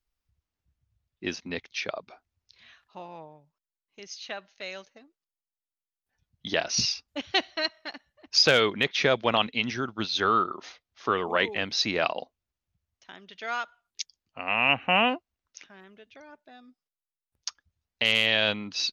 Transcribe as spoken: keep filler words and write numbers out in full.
is Nick Chubb. Oh, his Chubb failed him? Yes. So Nick Chubb went on injured reserve for the right Ooh. M C L. Time to drop. Uh-huh. Time to drop him. And